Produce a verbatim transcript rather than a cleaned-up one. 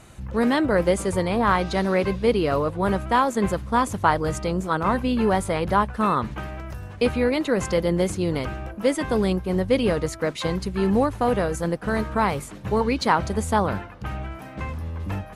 Remember, this is an A I-generated video of one of thousands of classified listings on R V U S A dot com. If you're interested in this unit, visit the link in the video description to view more photos and the current price, or reach out to the seller.